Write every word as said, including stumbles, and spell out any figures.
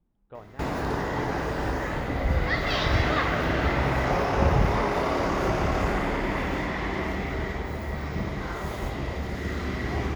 ก่อนหน้า